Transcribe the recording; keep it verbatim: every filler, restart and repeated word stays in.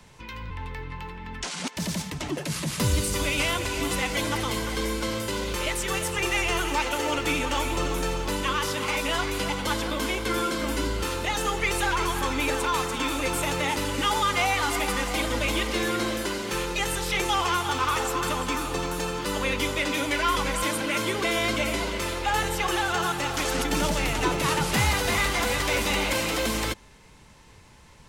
It's two a.m. Who's that ringing my phone? It's you explaining why you don't wanna be alone. Now I should hang up and watch you put me through. There's no reason for me to talk to you except that no one else makes me feel the way you do. It's a shame, boy, my heart is hooked on you. Well, you've been doing me wrong ever since I let you in, yeah. But it's your love that pushes me to nowhere. I've got a bad, bad habit, baby.